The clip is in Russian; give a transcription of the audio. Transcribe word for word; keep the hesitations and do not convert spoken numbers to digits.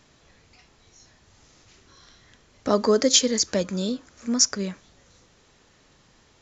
погода через пять дней в москве